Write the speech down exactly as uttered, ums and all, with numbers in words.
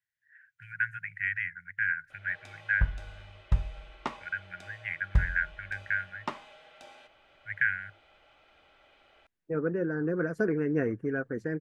Tôi đang dự định thế để với cả sau này tôi đang tôi đang muốn nhảy ra ngoài làm tương đương cao ấy. Với cả nhưng vấn đề là nếu mà đã xác định là nhảy thì là phải xem